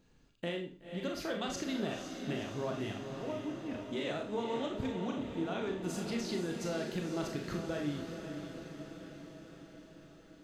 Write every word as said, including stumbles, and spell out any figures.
And you've got to throw Muscat in that now, right now. Why wouldn't you? Yeah, well, a lot of people wouldn't, you know. The suggestion that uh, Kevin Muscat could maybe